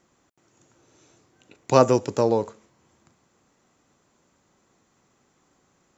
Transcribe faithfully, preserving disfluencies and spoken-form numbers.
падал потолок